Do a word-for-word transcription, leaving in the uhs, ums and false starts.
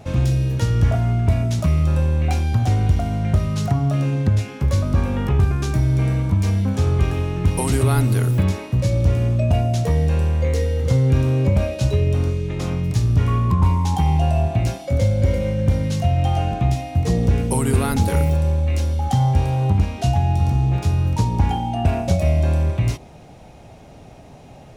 Oleander. Oleander.